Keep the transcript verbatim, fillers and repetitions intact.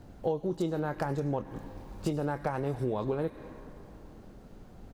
โอ้กูจินตนาการจนหมดจินตนาการในหัวกูแล้ว